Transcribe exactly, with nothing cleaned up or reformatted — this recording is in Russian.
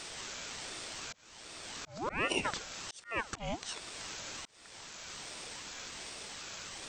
Нет. Смотреть.